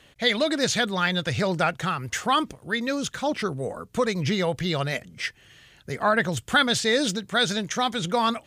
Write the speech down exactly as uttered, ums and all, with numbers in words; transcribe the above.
Hey, look at this headline at the hill dot com. Trump renews culture war, putting G O P on edge. The article's premise is that President Trump has gone